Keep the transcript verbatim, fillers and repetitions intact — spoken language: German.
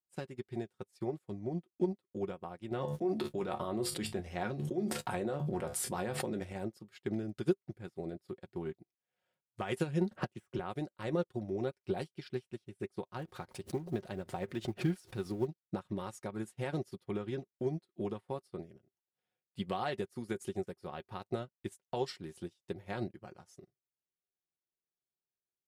gleichzeitige Penetration von Mund und oder Vagina und oder Anus durch den Herrn und einer oder zweier von dem Herrn zu bestimmenden dritten Personen zu erdulden. Weiterhin hat die Sklavin einmal pro Monat gleichgeschlechtliche Sexualpraktiken mit einer weiblichen Hilfsperson nach Maßgabe des Herrn zu tolerieren und oder vorzunehmen. Die Wahl der zusätzlichen Sexualpartner ist ausschließlich dem Herrn überlassen.